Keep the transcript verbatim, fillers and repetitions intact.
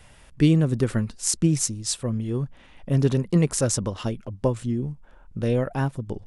Being of a different species from you, and at an inaccessible height above you, they are affable.